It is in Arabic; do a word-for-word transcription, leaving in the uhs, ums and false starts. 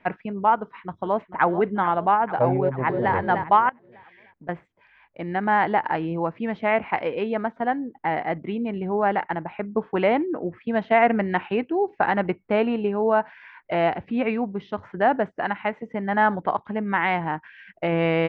عارفين بعض، فاحنا خلاص اتعودنا على بعض او ايوه، دي حقيقة. اتعلقنا ببعض. بس انما لا، هو في مشاعر حقيقية مثلا، آه، قادرين اللي هو لا انا بحب فلان وفي مشاعر من ناحيته، فانا بالتالي اللي هو آه، في عيوب بالشخص ده بس انا حاسس ان انا متأقلم معاها.